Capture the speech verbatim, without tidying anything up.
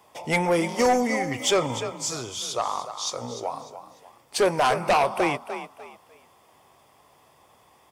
因为忧郁症自杀身亡，这难道对